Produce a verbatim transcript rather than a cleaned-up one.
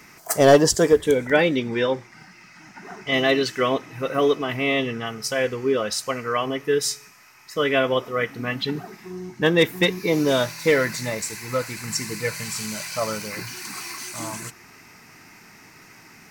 And I just took it to a grinding wheel, and I just ground, held it in my hand, and on the side of the wheel I spun it around like this until I got about the right dimension. Then they fit in the carriage nice. If you look, you can see the difference in the color there. Um,